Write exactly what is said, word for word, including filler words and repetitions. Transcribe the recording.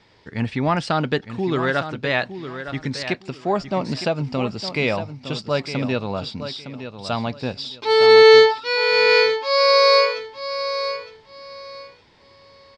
And if you want to sound a bit cooler right off the bat, you can skip the fourth note and the seventh note of the scale, just like some of the other lessons. Sound like this.